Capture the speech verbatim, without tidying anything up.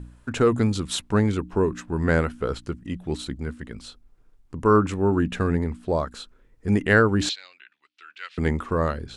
Tokens of spring's approach were manifest of equal significance. The birds were returning in flocks, and the air resounded with their deafening cries.